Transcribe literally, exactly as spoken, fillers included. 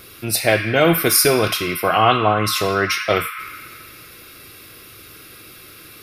had no facility for online storage of